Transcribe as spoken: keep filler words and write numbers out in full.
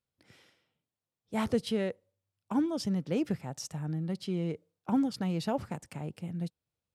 ja, dat je anders in het leven gaat staan. En dat je anders naar jezelf gaat kijken. En dat